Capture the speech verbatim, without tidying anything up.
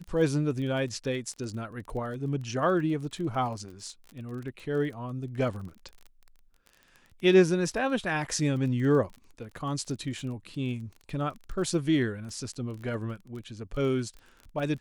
The President of the United States does not require the majority of the two houses in order to carry on the government. It is an established axiom in Europe that a constitutional king cannot persevere in a system of government which is opposed by the